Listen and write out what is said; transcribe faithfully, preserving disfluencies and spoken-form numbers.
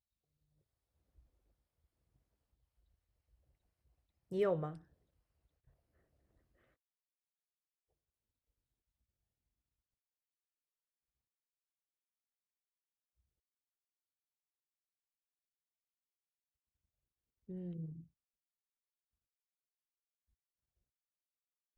你有吗？嗯